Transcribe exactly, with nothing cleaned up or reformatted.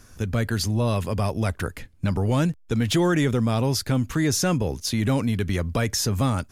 that bikers love about Lectric. Number one, the majority of their models come pre-assembled, so you don't need to be a bike savant.